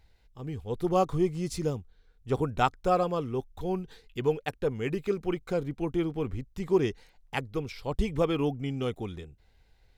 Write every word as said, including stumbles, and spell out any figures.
আমি হতবাক হয়ে গিয়েছিলাম যখন ডাক্তার আমার লক্ষণ এবং একটা মেডিকেল পরীক্ষার রিপোর্টের উপর ভিত্তি করে একদম সঠিকভাবে রোগ নির্ণয় করলেন!